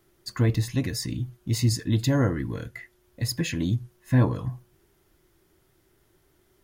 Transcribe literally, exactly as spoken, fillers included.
His greatest legacy is his literary work, especially "Farewell".